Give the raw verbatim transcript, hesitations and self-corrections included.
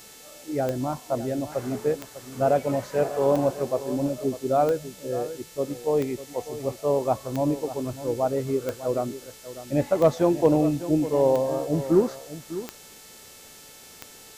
y además también nos permite dar a conocer todo nuestro patrimonio cultural, eh, histórico y por supuesto gastronómico con nuestros bares y restaurantes. En esta ocasión con un punto, un plus,